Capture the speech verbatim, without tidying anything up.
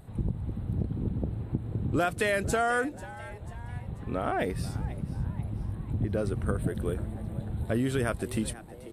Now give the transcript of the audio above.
Left hand turn. Nice. He does it perfectly. I usually have to teach